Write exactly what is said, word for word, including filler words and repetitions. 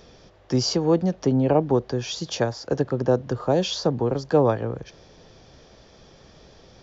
Ты сегодня ты не работаешь сейчас. Это когда отдыхаешь, с собой разговариваешь.